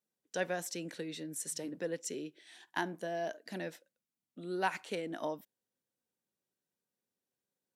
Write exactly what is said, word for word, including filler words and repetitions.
diversity, inclusion, sustainability, and the kind of lacking of